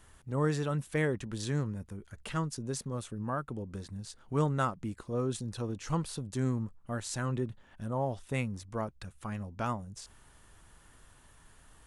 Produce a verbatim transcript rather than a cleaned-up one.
Nor is it unfair to presume that the accounts of this most remarkable business will not be closed until the trumps of doom are sounded and all things brought to final balance.